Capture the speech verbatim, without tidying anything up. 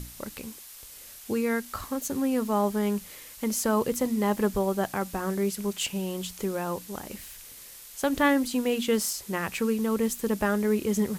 working. We are constantly evolving, and so it's inevitable that our boundaries will change throughout life. Sometimes you may just naturally notice that a boundary isn't